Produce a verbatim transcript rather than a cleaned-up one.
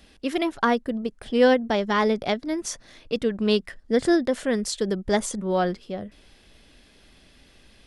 Even if I could be cleared by valid evidence, it would make little difference to the blessed world here.